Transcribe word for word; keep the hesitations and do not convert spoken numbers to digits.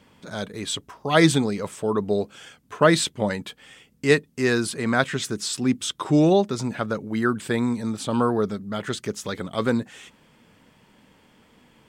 at a surprisingly affordable price point. It is a mattress that sleeps cool, doesn't have that weird thing in the summer where the mattress gets like an oven.